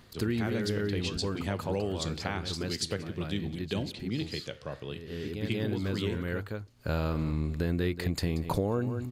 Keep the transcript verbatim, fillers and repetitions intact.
So Three we have expectations, we have roles and tasks that we expect people to do, but we don't communicate that properly. Again, in Mesoamerica, um, then they contain corn,